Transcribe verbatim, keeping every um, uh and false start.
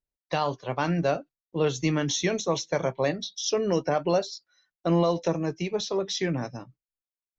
D'altra banda, les dimensions dels terraplens són notables en l'alternativa seleccionada.